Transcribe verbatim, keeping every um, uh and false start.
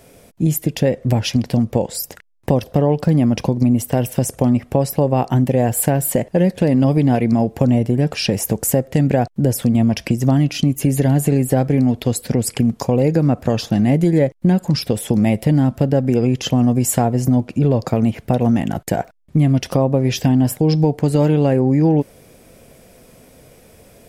ističe Washington Post. Portparolka njemačkog ministarstva spoljnih poslova Andrea Sasse rekla je novinarima u ponedjeljak šestog septembra da su njemački zvaničnici izrazili zabrinutost ruskim kolegama prošle nedjelje nakon što su mete napada bili članovi saveznog i lokalnih parlamenata. Njemačka obavještajna služba upozorila je u julu